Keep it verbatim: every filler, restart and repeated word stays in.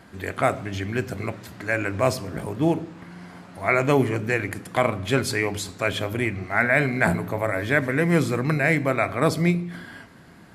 النقاط من جملتها نقطة الآلة الباصمة للحضور. وعلى ضوء ذلك تقررت جلسة يوم ستة عشر أفريل. مع العلم نحن كفرع جامع لم يصدر منها أي بلاغ رسمي